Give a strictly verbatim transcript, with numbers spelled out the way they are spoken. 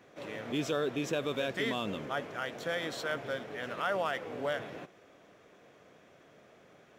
Jim. These are these have a vacuum these, on them. I, I tell you something, and I like wet.